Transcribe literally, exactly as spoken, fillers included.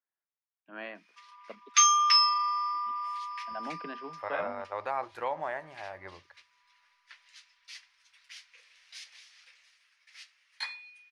تمام. طب انا ممكن اشوف بقى لو ده على الدراما يعني هيعجبك.